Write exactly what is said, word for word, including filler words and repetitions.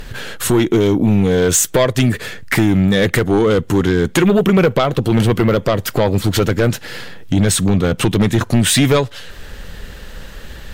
Foi uh, um uh, Sporting que uh, acabou uh, por uh, ter uma boa primeira parte, ou pelo menos uma primeira parte com algum fluxo de atacante, e na segunda absolutamente irreconhecível.